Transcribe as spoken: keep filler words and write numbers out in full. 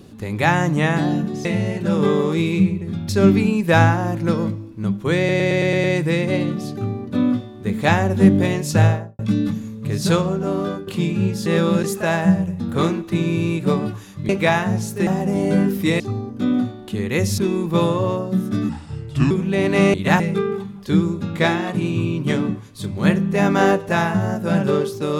Te engañas el oír, olvidarlo no puedes. Dejar de pensar que solo quise estar contigo. Me gastar el cielo, quieres tu voz, tu leneira, tu cariño. Su muerte ha matado a los dos.